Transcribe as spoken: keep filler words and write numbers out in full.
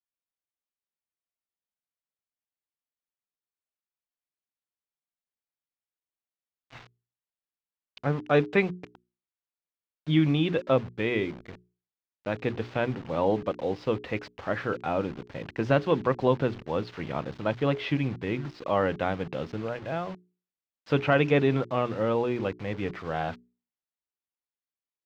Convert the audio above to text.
I I think you need a big that could defend well, but also takes pressure out of the paint. Because that's what Brook Lopez was for Giannis. And I feel like shooting bigs are a dime a dozen right now. So try to get in on early, like maybe a draft.